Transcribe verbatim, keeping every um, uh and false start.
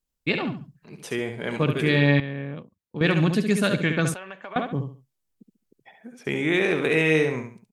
¿Vieron? Sí, em, Porque hubieron muchos que, sa- que alcanzaron a escapar, po. sí, eh,